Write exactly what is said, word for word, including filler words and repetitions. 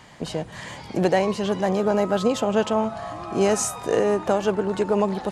I wydaje mi się, że dla niego najważniejszą rzeczą jest to, żeby ludzie go mogli